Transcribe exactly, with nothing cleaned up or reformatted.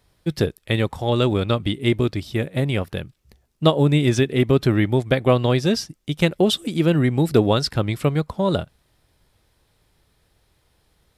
muted and your caller will not be able to hear any of them. Not only is it able to remove background noises, it can also even remove the ones coming from your caller.